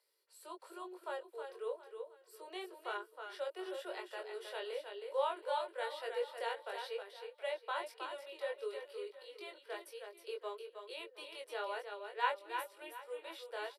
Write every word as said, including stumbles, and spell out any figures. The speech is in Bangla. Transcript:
সুখরুংফার পুত্র সুনেনফা সতেরোশো একান্ন সালে গড়গাঁও প্রাসাদের চারপাশে প্রায় পাঁচ কিলোমিটার দৈর্ঘ্যের ইটের প্রাচীর এবং এর দিকে যাওয়া রাজমিস্ত্রির প্রবেশদ্বার